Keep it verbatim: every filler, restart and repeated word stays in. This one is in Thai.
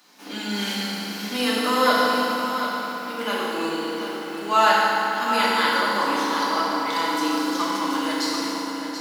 อืมไม่งั้นก็ไม่งั้นก็ไม่เป็นไรหรอกมึงกูว่าถ้าไม่งั้นอาจจะต้องบอกเลขาว่ามันไม่ได้จริงๆคือเขาให้เขามาเลื่อนใช่ไหม